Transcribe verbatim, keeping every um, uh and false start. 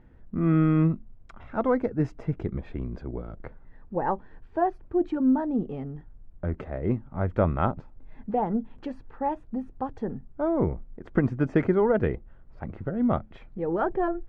Hmm, how do I get this ticket machine to work? Well, first put your money in. Okay, I've done that. Then just press this button. Oh, it's printed the ticket already. Thank you very much. You're welcome.